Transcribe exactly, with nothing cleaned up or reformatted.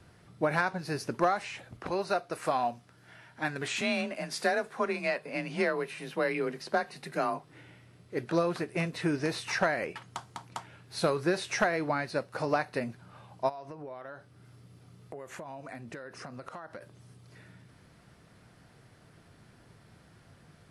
what happens is the brush pulls up the foam, and the machine, instead of putting it in here, which is where you would expect it to go, it blows it into this tray. So this tray winds up collecting all the water or foam and dirt from the carpet.